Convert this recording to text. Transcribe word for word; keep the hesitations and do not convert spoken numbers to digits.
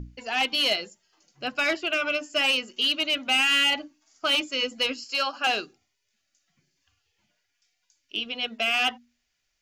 Ideas. The first one I'm going to say is, even in bad places, there's still hope. Even in bad